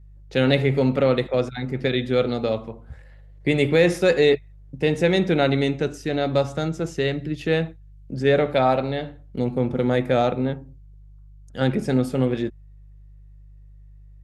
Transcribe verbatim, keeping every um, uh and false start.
Cioè non è che compro le cose anche per il giorno dopo. Quindi questo è tendenzialmente un'alimentazione abbastanza semplice, zero carne, non compro mai carne, anche se non sono vegetariano.